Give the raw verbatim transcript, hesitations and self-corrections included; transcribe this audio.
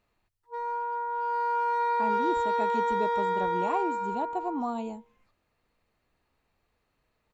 Алиса, как я тебя поздравляю с девятого мая.